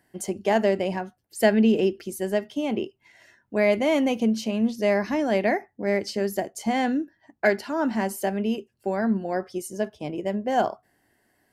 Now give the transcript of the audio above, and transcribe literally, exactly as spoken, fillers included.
Together, they have seventy-eight pieces of candy, where then they can change their highlighter where it shows that Tim or Tom has seventy-four more pieces of candy than Bill.